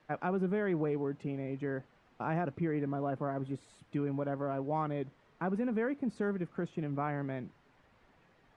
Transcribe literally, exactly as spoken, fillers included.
I, I was a very wayward teenager. I had a period in my life where I was just doing whatever I wanted. I was in a very conservative Christian environment.